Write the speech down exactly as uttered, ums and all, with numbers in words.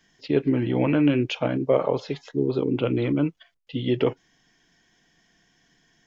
investiert Millionen in scheinbar aussichtslose Unternehmen, die jedoch